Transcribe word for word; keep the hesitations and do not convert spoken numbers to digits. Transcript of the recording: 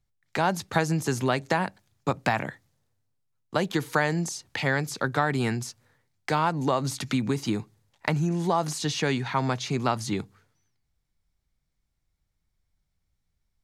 God's presence is like that, but better. Like your friends, parents, or guardians, God loves to be with you, and He loves to show you how much He loves you.